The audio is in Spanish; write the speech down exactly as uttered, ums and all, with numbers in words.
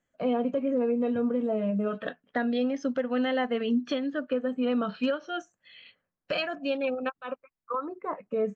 Eh, ahorita que se me vino el nombre de, de otra. También es súper buena la de Vincenzo, que es así de mafiosos, pero tiene una parte cómica que es